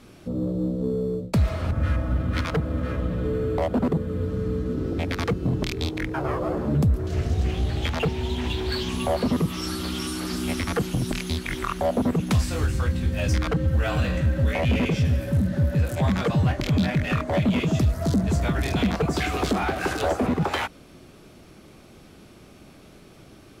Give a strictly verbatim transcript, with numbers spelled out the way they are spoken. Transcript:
Also referred to as relic radiation, is a form of electromagnetic radiation discovered in nineteen sixty-five.